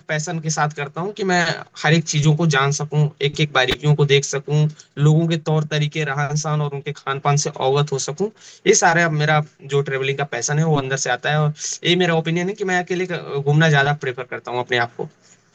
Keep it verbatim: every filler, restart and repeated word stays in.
Passion के साथ करता हूँ कि मैं हर एक चीजों को जान सकूं, एक एक बारीकियों को देख सकूं, लोगों के तौर तरीके, रहन सहन और उनके खान पान से अवगत हो सकूं। ये सारा मेरा जो ट्रेवलिंग का पैशन है वो अंदर से आता है, और ये मेरा ओपिनियन है कि मैं अकेले क- घूमना ज्यादा प्रेफर करता हूँ अपने आप को।